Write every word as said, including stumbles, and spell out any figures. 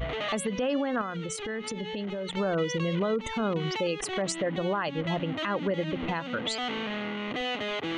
As the day went on, the spirits of the Fingos rose, and in low tones they expressed their delight at having outwitted the Kaffirs.